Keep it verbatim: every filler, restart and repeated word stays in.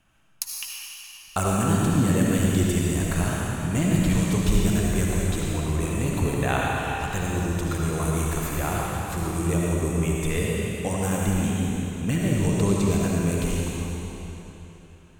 Arũme na atumia arĩa mahingĩtie mĩaka mena kĩhoto kĩigana gĩa kũhikia mũndũ ũrĩa mekwenda hatarĩ mũthutũkanio wa gĩkabira, bũrũri ũrĩa mũndũ umĩte, ona ndini, mena ihoto njigananu meke